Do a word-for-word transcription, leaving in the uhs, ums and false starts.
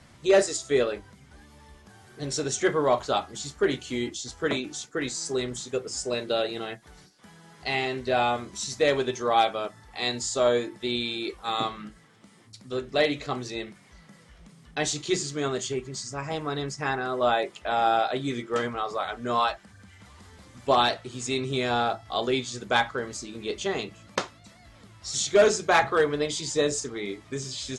he has this feeling. And so the stripper rocks up, and she's pretty cute. She's pretty, she's pretty slim. She's got the slender, you know. And um, she's there with the driver. And so the um, the lady comes in, and she kisses me on the cheek, and she's like, "Hey, my name's Hannah. Like, uh, are you the groom?" And I was like, "I'm not, but he's in here. I'll lead you to the back room so you can get changed." So she goes to the back room, and then she says to me, "This is she